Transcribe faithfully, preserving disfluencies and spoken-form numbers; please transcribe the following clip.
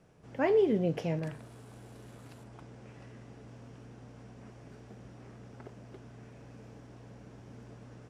Do I need a new camera?